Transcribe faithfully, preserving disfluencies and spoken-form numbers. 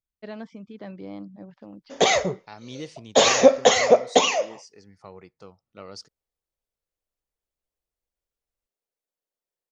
Verano sin ti también, me gusta mucho. A mí definitivamente Verano sin ti es, es mi favorito. La verdad es que